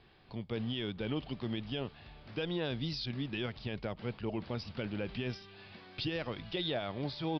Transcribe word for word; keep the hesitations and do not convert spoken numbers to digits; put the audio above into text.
accompagné d'un autre comédien, Damien Avis, celui d'ailleurs qui interprète le rôle principal de la pièce, Pierre Gaillard. On se retrouve